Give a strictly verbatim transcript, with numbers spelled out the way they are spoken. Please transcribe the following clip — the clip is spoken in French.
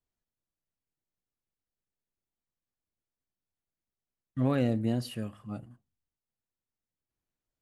Oui, bien sûr. Ouais.